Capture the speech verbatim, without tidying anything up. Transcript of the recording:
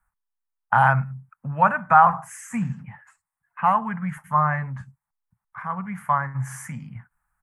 Um, what about C? How would we find, how would we find C?